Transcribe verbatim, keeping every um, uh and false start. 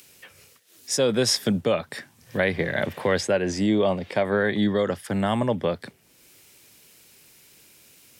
So this book right here, of course, that is you on the cover. You wrote a phenomenal book.